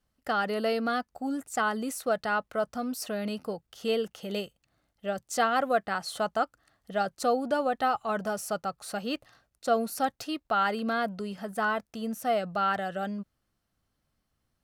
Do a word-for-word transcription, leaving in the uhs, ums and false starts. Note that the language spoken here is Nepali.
कार्यालयमा कुल चालिसवटा प्रथम श्रेणीको खेल खेले र चारवटा शतक र चौधवटा अर्धशतकसहित चौँसट्ठी पारीमा दुई हजार तिन सय बाह्र रन।